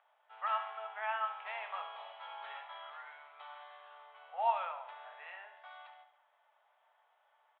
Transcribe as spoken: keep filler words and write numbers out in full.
From the ground came a golden crude, oil that is.